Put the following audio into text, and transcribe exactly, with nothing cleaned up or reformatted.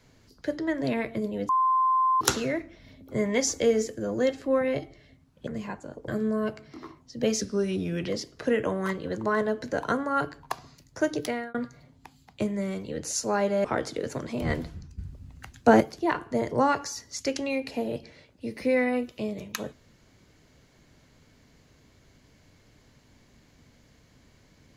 Put them in there, and then you would here, and then this is the lid for it, and they have the unlock. So basically you would just put it on, you would line up the unlock, click it down, and then you would slide it. Hard to do with one hand. But yeah, then it locks, stick in your K, your Keurig, and it works.